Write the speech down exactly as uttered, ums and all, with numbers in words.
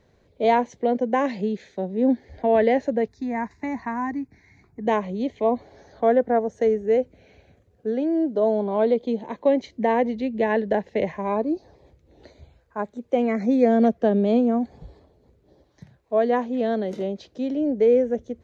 é as plantas da rifa, viu? Olha, essa daqui é a Ferrari da rifa, ó. Olha para vocês verem. Lindona. Olha aqui a quantidade de galho da Ferrari. Aqui tem a Rihanna também, ó. Olha a Rihanna, gente. Que lindeza que